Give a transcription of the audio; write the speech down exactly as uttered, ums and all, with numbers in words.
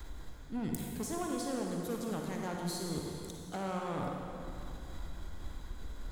嗯，可是问题是我们最近有看到就是，呃，